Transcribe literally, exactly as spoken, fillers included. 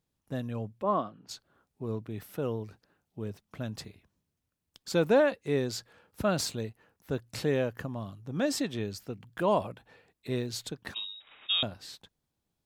then your barns will be filled with plenty. So there is, firstly, the clear command. The message is that God is to come first.